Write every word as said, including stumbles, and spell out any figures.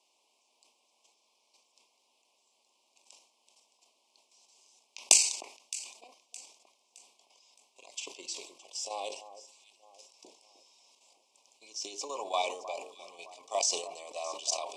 An extra piece we can put aside. You can see it's a little wider, but when we compress it in there, that'll just help